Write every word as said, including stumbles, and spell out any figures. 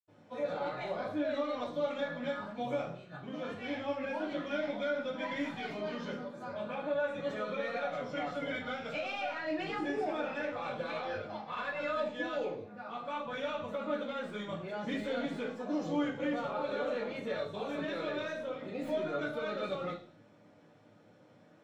Аз не знам, ама това neko, nekog moga, druže, stoji ovdje, ne znam čako nekog gledam da bi ga istijemo, druže. A tako da si nešto gledam, da ću pričam ili gledam. E, ali meni je cool. Ani je on cool. A kako, ja, pa kako je to veze ima? Misle, misle, čuj i priča. Ali on je video, to sam ti rekao. Ti nisi video, ali to ne gleda